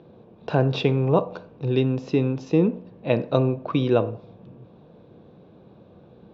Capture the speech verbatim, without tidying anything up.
Tan Cheng Lock Lin Hsin Hsin and Ng Quee Lam